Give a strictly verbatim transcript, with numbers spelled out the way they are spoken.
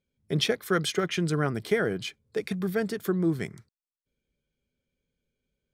and check for obstructions around the carriage that could prevent it from moving.